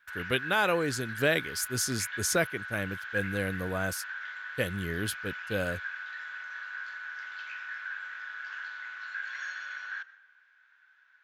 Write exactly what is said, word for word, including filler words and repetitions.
but not always in Vegas. This is the second time it's been there in the last ten years, but uh,